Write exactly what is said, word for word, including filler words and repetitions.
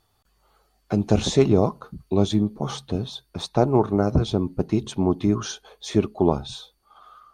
En tercer lloc, les impostes estan ornades amb petits motius circulars.